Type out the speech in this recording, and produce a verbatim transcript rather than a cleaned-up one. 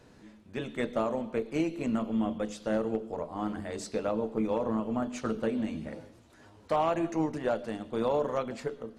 दिल के तारों पे एक ही नगमा बजता है और वो कुरान है, इसके अलावा कोई और नगमा छिड़ता ही नहीं है। तार ही टूट जाते हैं, कोई और रग